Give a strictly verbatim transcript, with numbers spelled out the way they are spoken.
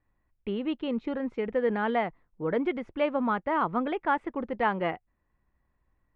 டிவிக்கு இன்சூரன்ஸ் எடுத்ததுனால உடைஞ்ச டிஸ்ப்ளேவ மாத்த அவங்களே காசு கொடுத்துட்டாங்க.